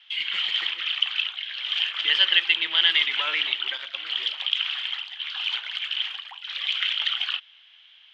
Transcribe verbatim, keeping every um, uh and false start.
Biasa thrifting di mana nih di Bali nih? Udah ketemu belum?